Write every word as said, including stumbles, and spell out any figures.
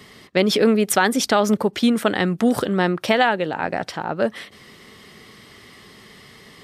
Wenn ich irgendwie zwanzigtausend Kopien von einem Buch in meinem Keller gelagert habe,